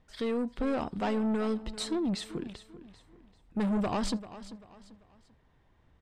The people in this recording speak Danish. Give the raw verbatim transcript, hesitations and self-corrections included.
Skrive bøger var jo noget betydningsfuldt, men hun var også